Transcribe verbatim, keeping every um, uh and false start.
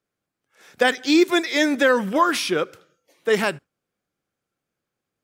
that even in their worship, they had